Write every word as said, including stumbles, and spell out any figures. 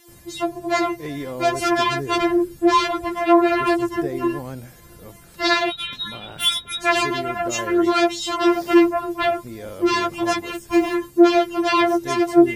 Hey y'all, it's Khalil. This is day one of my video diary. The, uh, being homeless. Stay tuned.